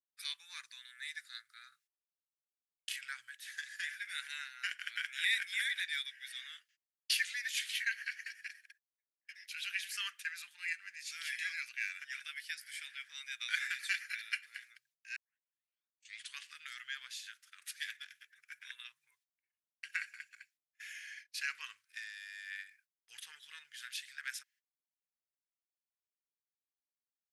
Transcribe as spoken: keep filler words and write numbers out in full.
Kabı vardı onun, neydi kanka? Kirli Ahmet. Kirli mi? Ha. Niye niye öyle diyorduk biz ona? Kirliydi çünkü. Çocuk hiçbir zaman temiz okula gelmediği için kirli yıl, diyorduk yani. Yılda bir kez duş alıyor falan diye dalga geçiyorduk yani. Aynen. Koltuk altlarını örmeye başlayacaktık artık yani. Şey yapalım. Ee, ortamı kuralım güzel bir şekilde. Ben sana